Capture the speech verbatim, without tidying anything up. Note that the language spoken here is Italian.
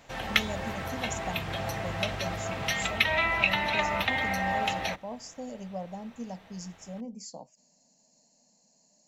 Nella direttiva spagnola per l'open source erano presentate numerose proposte riguardanti l'acquisizione di software.